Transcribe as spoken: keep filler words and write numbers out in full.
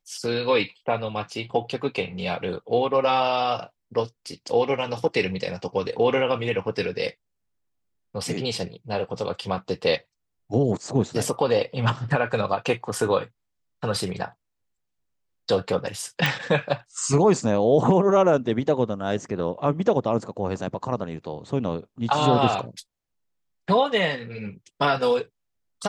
すごい北の町、北極圏にあるオーロラロッジ、オーロラのホテルみたいなところで、オーロラが見れるホテルでの責え、任者になることが決まってて、おお、すごいですで、ね。そこで今働くのが結構すごい楽しみな状況です。すごいですね。オーロラなんて見たことないですけど、あ、見たことあるんですか、浩平さん。やっぱカナダにいると。そういうの日常ですか？ああ、去年、あの、